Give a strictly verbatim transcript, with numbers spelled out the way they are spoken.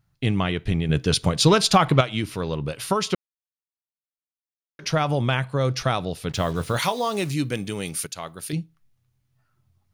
in my opinion, at this point. So let's talk about you for a little bit. First, travel macro travel photographer. How long have you been doing photography?